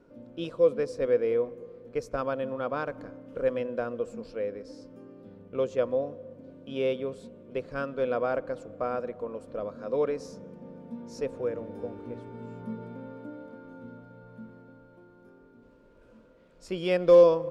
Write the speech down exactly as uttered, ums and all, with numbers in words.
hijos de Zebedeo, que estaban en una barca remendando sus redes. Los llamó y ellos, dejando en la barca a su padre con los trabajadores, se fueron con Jesús. Siguiendo